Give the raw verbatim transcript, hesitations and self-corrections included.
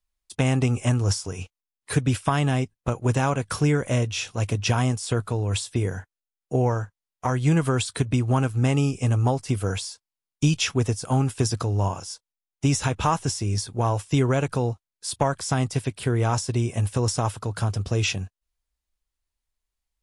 expanding endlessly, could be finite but without a clear edge like a giant circle or sphere. Or, our universe could be one of many in a multiverse, each with its own physical laws. These hypotheses, while theoretical, spark scientific curiosity and philosophical contemplation.